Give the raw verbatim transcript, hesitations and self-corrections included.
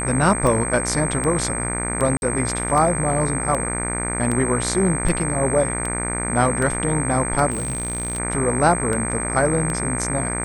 The Napo at Santa Rosa runs at least five miles an hour, and we were soon picking our way, now drifting, now paddling, through a labyrinth of islands and snags.